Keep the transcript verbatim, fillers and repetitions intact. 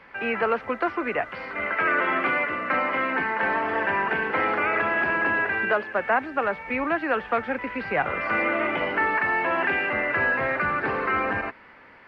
I de l'escultor Subirats. Dels petards, de les piules i dels focs artificials.